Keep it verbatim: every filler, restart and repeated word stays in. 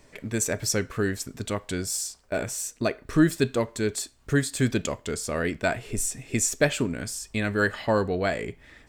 this episode proves that the Doctor's uh, like proves the Doctor t- proves to the Doctor, sorry, that his his specialness in a very horrible way